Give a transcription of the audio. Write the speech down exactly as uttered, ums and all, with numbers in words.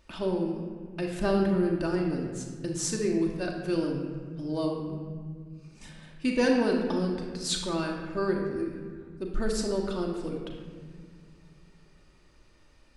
Home, I found her in diamonds and sitting with that villain alone. He then went on to describe hurriedly the personal conflict.